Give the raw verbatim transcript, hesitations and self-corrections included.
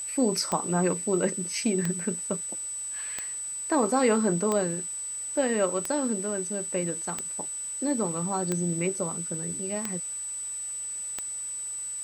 附床然后有附冷气的那种。但我知道有很多人，对，我知道有很多人是会背着帐篷，那种的话就是你没走完，可能应该还